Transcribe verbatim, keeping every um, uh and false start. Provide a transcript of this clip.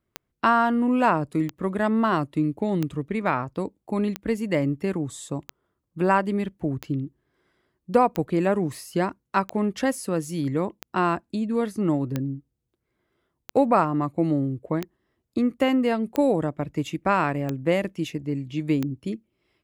ha annullato il programmato incontro privato con il presidente russo Vladimir Putin, dopo che la Russia ha concesso asilo a Edward Snowden. Obama, comunque, intende ancora partecipare al vertice del G venti